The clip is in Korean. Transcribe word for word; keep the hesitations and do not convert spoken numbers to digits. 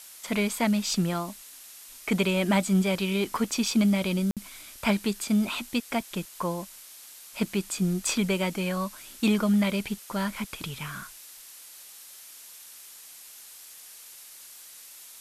저를 싸매시며 그들의 맞은 자리를 고치시는 날에는 달빛은 햇빛 같겠고 햇빛은 칠배가 되어 일곱 날의 빛과 같으리라.